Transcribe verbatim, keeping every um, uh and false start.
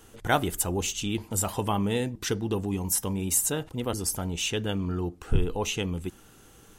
prawie w całości zachowamy, przebudowując to miejsce, ponieważ zostanie siedem lub osiem